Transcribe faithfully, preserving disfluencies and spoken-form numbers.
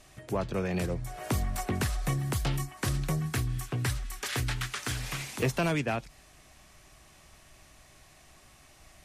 cuatro de enero. Esta Navidad